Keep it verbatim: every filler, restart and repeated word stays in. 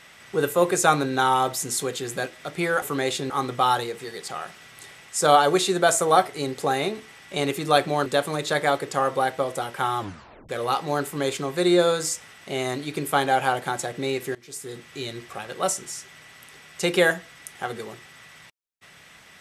with a focus on the knobs and switches that appear information on the body of your guitar. So I wish you the best of luck in playing, and if you'd like more, definitely check out guitar black belt dot com. Got a lot more informational videos, and you can find out how to contact me if you're interested in private lessons. Take care. Have a good one.